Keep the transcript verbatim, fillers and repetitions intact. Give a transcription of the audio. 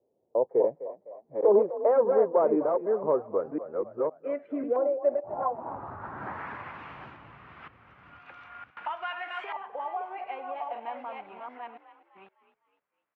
Okay. Hey. So he's everybody's husband. If he wants to be now.